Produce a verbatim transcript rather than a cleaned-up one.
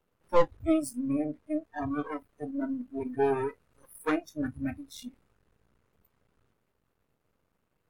that is named in honor of Edmond Leger, a French mathematician.